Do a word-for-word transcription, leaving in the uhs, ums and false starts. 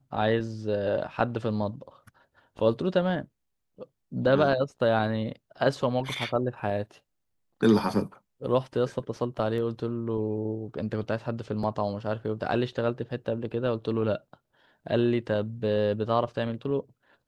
عايز آه، حد في المطبخ. فقلت له تمام. ده بقى مم. يا اسطى يعني اسوأ موقف حصل لي في حياتي. ايه اللي حصل؟ رحت يا اسطى اتصلت عليه قلت له انت كنت عايز حد في المطعم ومش عارف ايه وبتاع. قال لي اشتغلت في حته قبل كده؟ قلت له لا. قال لي طب بتعرف تعمل؟ قلت له